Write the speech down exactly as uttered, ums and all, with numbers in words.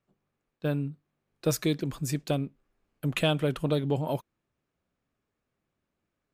Denn das gilt im Prinzip dann im Kern vielleicht runtergebrochen auch